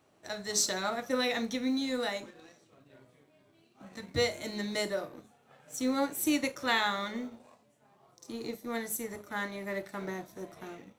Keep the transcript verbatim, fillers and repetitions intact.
of this show. I feel like I'm giving you, like, the bit in the middle. So you won't see the clown. If you want to see the clown, you're going to come back for the clown.